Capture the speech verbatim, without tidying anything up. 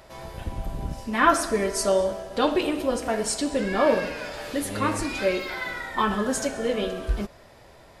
Now, Spirit Soul, don't be influenced by this stupid mode. Let's yeah. concentrate on holistic living and